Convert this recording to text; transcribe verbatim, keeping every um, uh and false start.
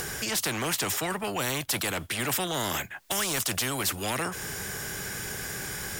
The easiest and most affordable way to get a beautiful lawn. All you have to do is water,